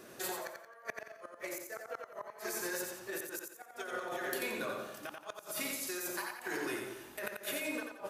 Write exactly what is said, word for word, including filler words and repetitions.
A scepter of righteousness is the scepter of your kingdom. Now, let's teach this accurately. In a kingdom,